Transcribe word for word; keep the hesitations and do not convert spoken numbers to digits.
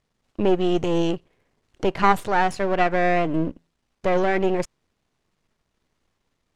maybe they they cost less or whatever, and they're learning or